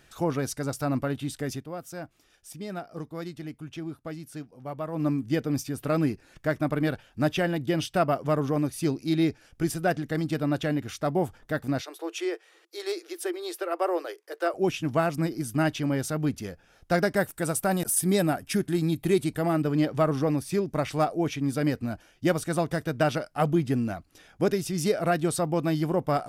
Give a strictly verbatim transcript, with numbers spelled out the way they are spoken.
Схожая с Казахстаном политическая ситуация, смена руководителей ключевых позиций в оборонном ведомстве страны, как, например, начальник Генштаба вооруженных сил или председатель комитета начальников штабов, как в нашем случае, или вице-министр обороны. Это очень важное и значимое событие. Тогда как в Казахстане смена чуть ли не третьей командования вооруженных сил прошла очень незаметно. Я бы сказал, как-то даже обыденно. В этой связи Радио «Свободная Европа»